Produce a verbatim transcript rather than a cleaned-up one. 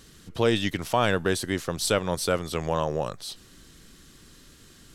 plays you can find are basically from seven on sevens and one on ones.